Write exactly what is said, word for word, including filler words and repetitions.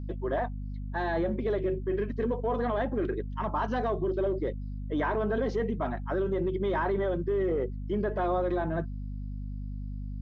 கூட எம்பிக்களை பெற்றுட்டு திரும்ப போறதுக்கான வாய்ப்புகள் இருக்கு. ஆனா பாஜகவை பொறுத்த அளவுக்கு யார் வந்தாலுமே சேர்த்திப்பாங்க. அதுல வந்து என்னைக்குமே யாரையுமே வந்து தீண்ட தகவல்களா நினைச்சு